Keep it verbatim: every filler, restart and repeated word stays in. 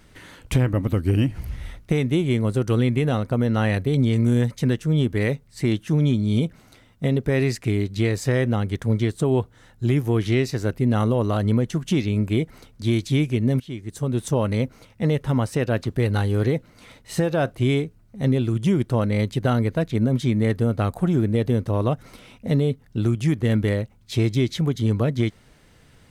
Temperamental Tendi was a Jolin Dinal Kamenaya de Ning, Chinda Chunibe, say Chuni, and Paris K, J S A, Nangi Tongji, Livoges as a Tina Lola, Nimachuchi Ringi, J G, Nemshi, Tsone, and a Tamasera Jipena Yore, Serati, and a Luju Tone, Chidangeta, Namshi Nedon, Koru Nedon Tola, and a Luju Dembe, J J Chimbujimba, J.